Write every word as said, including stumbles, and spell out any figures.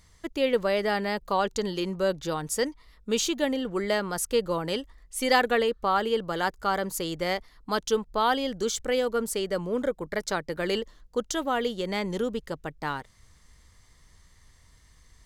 இருபத்தேழு வயதான Carlton லிண்ட்பர்க் Johnson, மிஷிகனில் உள்ள மஸ்கெகோனில் சிறார்களை பாலியல் பலாத்காரம் செய்த மற்றும் பாலியல் துஷ்பிரயோகம் செய்த மூன்று குற்றச்சாட்டுகளில் குற்றவாளி என நிரூபிக்கப்பட்டார்.